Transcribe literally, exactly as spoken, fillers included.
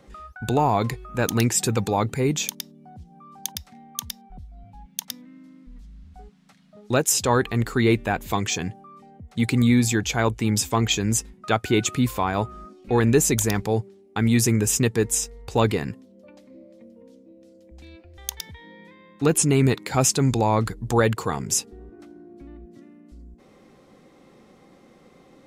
Blog that links to the blog page. Let's start and create that function. You can use your child themes functions.php file, or in this example, I'm using the snippets plugin. Let's name it Custom Blog Breadcrumbs.